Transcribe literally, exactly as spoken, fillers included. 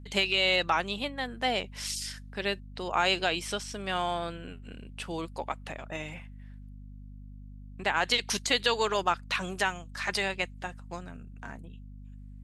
되게 많이 했는데, 그래도 아이가 있었으면 좋을 것 같아요. 예. 근데 아직 구체적으로 막 당장 가져야겠다, 그거는 아니.